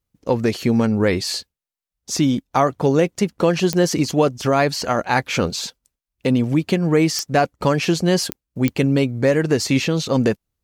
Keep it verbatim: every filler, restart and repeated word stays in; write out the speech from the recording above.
of the human race. See, our collective consciousness is what drives our actions. And if we can raise that consciousness, we can make better decisions on the